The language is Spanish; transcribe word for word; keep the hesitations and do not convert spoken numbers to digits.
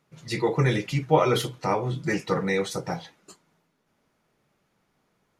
Llegó con el equipo a los octavos del torneo estatal.